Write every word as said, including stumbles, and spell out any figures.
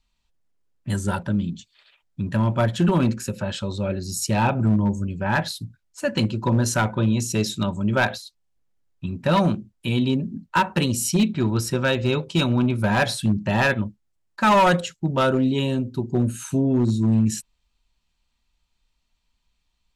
Exatamente. Então, a partir do momento que você fecha os olhos e se abre um novo universo, você tem que começar a conhecer esse novo universo. Então, ele, a princípio, você vai ver o que? Um universo interno caótico, barulhento, confuso, instável.